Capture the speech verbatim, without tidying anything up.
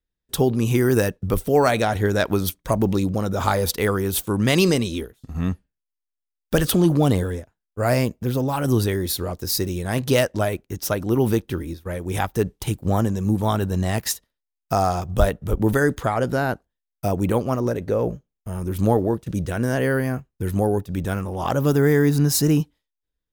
told me here that before I got here, that was probably one of the highest areas for many, many years. Mm-hmm. But it's only one area, right? There's a lot of those areas throughout the city. And I get like, it's like little victories, right? We have to take one and then move on to the next. Uh, but but we're very proud of that. Uh, we don't want to let it go. Uh, there's more work to be done in that area. There's more work to be done in a lot of other areas in the city.